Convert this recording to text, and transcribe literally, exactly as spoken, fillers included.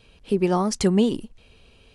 He belongs to me.